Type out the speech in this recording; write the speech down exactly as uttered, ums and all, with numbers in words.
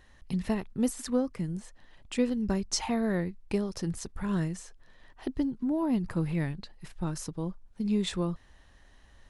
In fact, Missus Wilkins, driven by terror, guilt, and surprise, had been more incoherent, if possible, than usual.